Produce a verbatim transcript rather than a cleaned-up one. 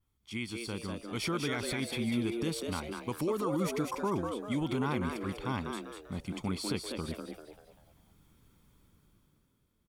Jesus said to him, "Assuredly I say to you that this night, before the rooster crows, you will deny me three times." Matthew twenty-six thirty-four.